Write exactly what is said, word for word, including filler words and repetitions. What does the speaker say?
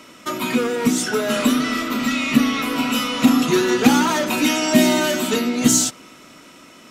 goes well.